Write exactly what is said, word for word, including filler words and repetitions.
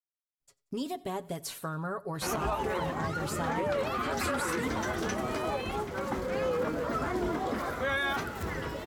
Need a bed that's firmer or softer on either side? Helps you sleep.